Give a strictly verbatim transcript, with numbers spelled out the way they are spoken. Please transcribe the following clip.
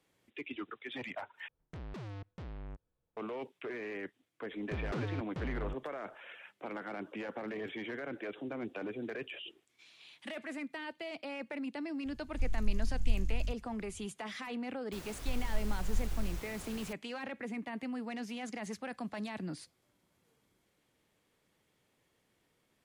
que yo creo que sería solo eh, pues indeseable, sino muy peligroso para, para la garantía, para el ejercicio de garantías fundamentales en derechos. Representante, eh, permítame un minuto porque también nos atiende el congresista Jaime Rodríguez, quien además es el ponente de esta iniciativa. Representante, muy buenos días, gracias por acompañarnos.